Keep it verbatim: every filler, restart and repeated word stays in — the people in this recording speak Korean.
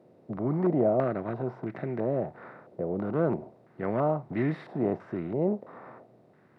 뭔 일이야 라고 하셨을 텐데, 네, 오늘은 영화 밀수에 쓰인